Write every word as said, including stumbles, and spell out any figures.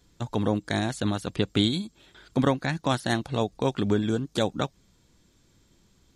គម្រោងការសមាជិកភាពពីរគម្រោងការកសាងផ្លូវគោកល្បឿនលឿនចៅដុក